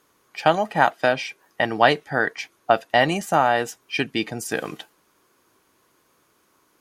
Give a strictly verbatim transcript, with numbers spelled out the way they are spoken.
Channel catfish and white perch of any size should be consumed.